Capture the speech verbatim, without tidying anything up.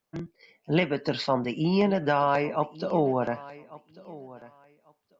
Libbet er fan de iene dei op de oare.